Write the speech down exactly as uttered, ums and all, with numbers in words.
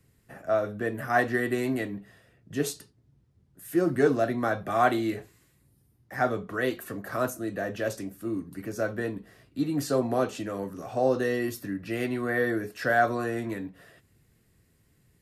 uh, I've been hydrating and just feel good letting my body have a break from constantly digesting food, because I've been eating so much, you know, over the holidays through January with traveling, and